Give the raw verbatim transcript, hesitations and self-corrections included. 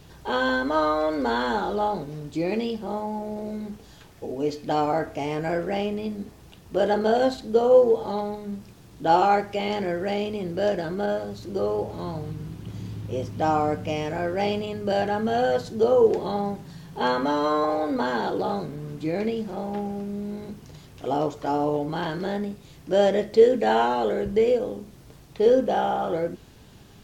I'm on my long journey home. Oh, it's dark and a-raining, but I must go on. Dark and a-raining, but I must go on. It's dark and a-raining, but I must go on. I'm on my long journey home. I lost all my money, but a two-dollar bill, two-dollar